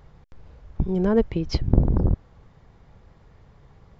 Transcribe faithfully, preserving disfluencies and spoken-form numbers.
не надо пить